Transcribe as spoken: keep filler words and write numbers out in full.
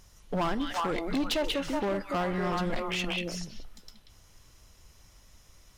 one for each of the four cardinal directions.